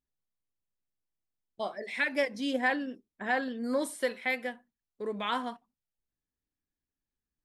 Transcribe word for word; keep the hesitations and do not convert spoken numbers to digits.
اه الحاجة دي هل هل نص الحاجة، ربعها؟